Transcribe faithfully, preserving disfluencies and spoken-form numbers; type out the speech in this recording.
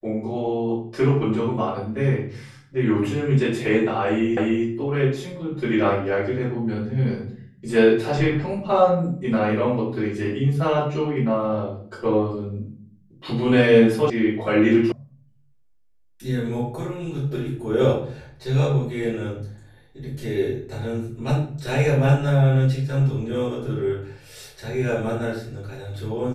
본 거 들어본 적은 많은데, 근데 요즘 이제 제 나이 또래 친구들이랑 이야기를 해보면은 이제 사실 평판이나 이런 것들이 이제 인사 쪽이나 그런 부분에서 관리를 좀. 예, 뭐 그런 것도 있고요. 제가 보기에는 이렇게 다른 만, 자기가 만나는 직장 동료들을 자기가 만날 수 있는 가장 좋은